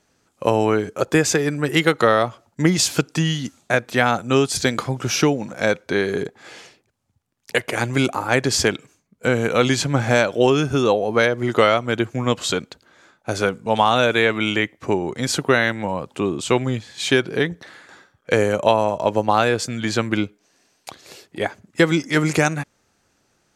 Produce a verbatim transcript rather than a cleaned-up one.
Og, øh, og det er så endt med ikke at gøre. Mest fordi, at jeg nåede til den konklusion, at øh, jeg gerne ville eje det selv. Øh, og ligesom at have rådighed over, hvad jeg ville gøre med det hundrede procent. Altså, hvor meget af det, jeg ville lægge på Instagram og, du ved, somi shit, ikke? Øh, og, og hvor meget jeg sådan ligesom ville... Ja, jeg vil, jeg vil gerne